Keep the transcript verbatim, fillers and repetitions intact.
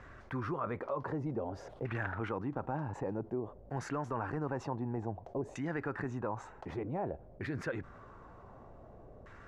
Toujours avec Oak Résidence. Eh bien, aujourd'hui, papa, c'est à notre tour. On se lance dans la rénovation d'une maison. Aussi avec Oak Résidence. Génial. Je ne savais pas.